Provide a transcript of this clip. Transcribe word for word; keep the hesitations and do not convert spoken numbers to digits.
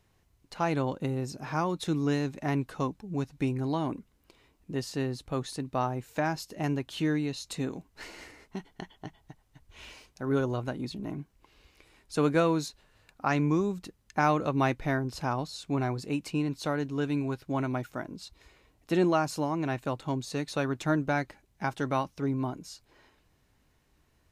Title is How to Live and Cope with Being Alone. This is posted by Fast and the Curious two. I really love that username. So it goes, I moved out of my parents' house when I was eighteen and started living with one of my friends. It didn't last long and I felt homesick, so I returned back after about three months.